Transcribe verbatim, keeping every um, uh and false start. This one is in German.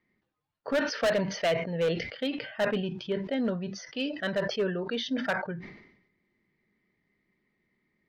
Kurz vor dem Zweiten Weltkrieg habilitierte Nowitzki an der Theologischen Fakultät